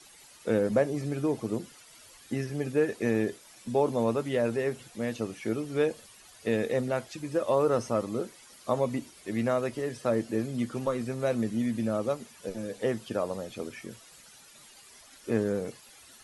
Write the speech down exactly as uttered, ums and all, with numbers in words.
Ee, ben İzmir'de okudum. İzmir'de e, Bornova'da bir yerde ev tutmaya çalışıyoruz ve e, emlakçı bize ağır hasarlı ama bi- binadaki ev sahiplerinin yıkıma izin vermediği bir binadan e, ev kiralamaya çalışıyor. Ee,